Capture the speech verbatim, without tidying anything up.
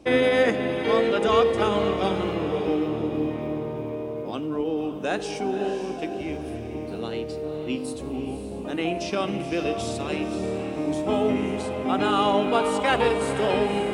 On the dark town common road, one road that's sure to give delight, leads to an ancient village site, whose homes are now but scattered stone.